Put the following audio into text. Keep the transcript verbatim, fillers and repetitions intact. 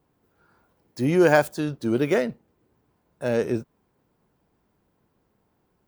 do you have to do it again? Uh, is,